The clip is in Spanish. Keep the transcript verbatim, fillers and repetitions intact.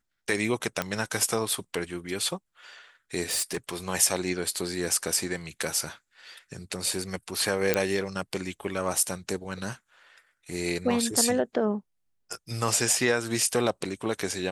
te digo que también acá ha estado súper lluvioso. Este, pues no he salido estos días casi de mi casa. Entonces me puse a ver ayer una película bastante buena. Eh, no sé si, Cuéntamelo todo. no sé si has visto la película que se llama